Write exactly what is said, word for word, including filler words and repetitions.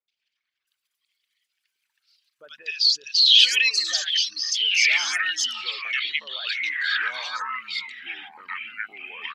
But this, this shooting infection, this guns and people like you, guns and people like